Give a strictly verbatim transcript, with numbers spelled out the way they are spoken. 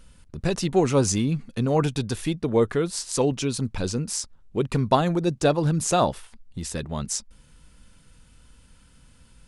The petty bourgeoisie, in order to defeat the workers, soldiers, and peasants, would combine with the devil himself, he said once.